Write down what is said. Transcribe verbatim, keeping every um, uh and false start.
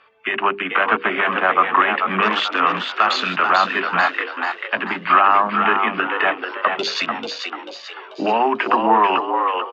It would be better for him to have a great millstone fastened around his neck and to be drowned in the depth of the sea. Woe to the world